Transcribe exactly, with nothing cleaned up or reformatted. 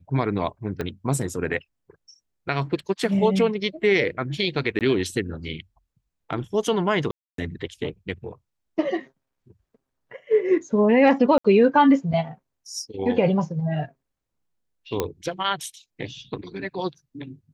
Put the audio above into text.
困るのは、本当に。まさにそれで。だからこ、こっちは包丁握って、あの、火にかけて料理してるのに、あの、包丁の前にとか出てきて、猫は。それはすごく勇敢ですね。勇気ありそう、ますね。そう、邪魔ーっつって、この猫っつって。